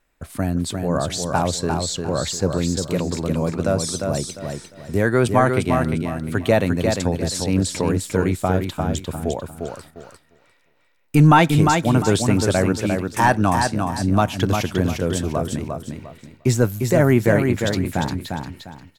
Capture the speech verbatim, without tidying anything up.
friends or our spouses or our siblings get a little annoyed with us, like, like there goes Mark again, forgetting that he's told the same story thirty-five times before. In my case, one of those things that I repeat ad nauseum and much to the chagrin of those who love me is the very, very interesting fact